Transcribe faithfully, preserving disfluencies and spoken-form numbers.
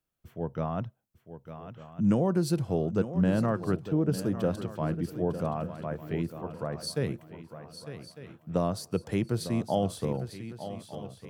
before God, before God, nor does it hold that men are gratuitously justified before God by faith for Christ's sake. Thus, the papacy also